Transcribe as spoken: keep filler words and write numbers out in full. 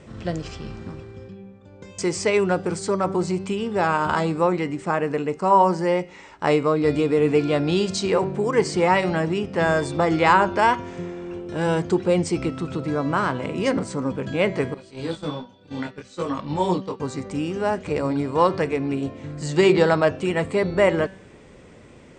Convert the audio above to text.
planifié. No? Se sei una persona positiva, hai voglia di fare delle cose, hai voglia di avere degli amici, oppure se hai una vita sbagliata, eh, tu pensi che tutto ti va male. Io non sono per niente così, io sono una persona molto positiva che ogni volta che mi sveglio la mattina, che bella